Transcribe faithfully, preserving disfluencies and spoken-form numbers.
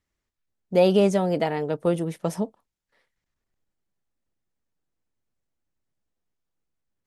내 계정이다라는 걸 보여주고 싶어서.